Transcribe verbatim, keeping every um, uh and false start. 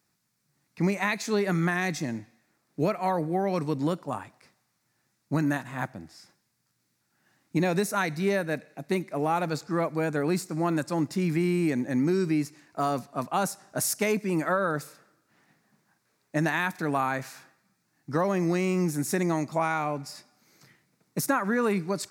Can we actually imagine what our world would look like when that happens? You know, this idea that I think a lot of us grew up with, or at least the one that's on T V and, and movies, of, of us escaping Earth in the afterlife, growing wings and sitting on clouds, it's not really what